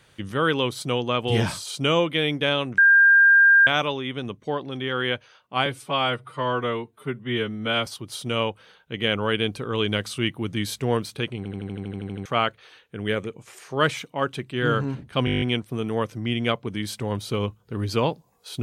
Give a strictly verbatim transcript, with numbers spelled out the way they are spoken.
Very low snow levels, yeah. snow getting down, Seattle, even the Portland area, I five corridor could be a mess with snow, again, right into early next week with these storms taking track. And we have the fresh Arctic air mm-hmm. coming in from the north, meeting up with these storms. So the result,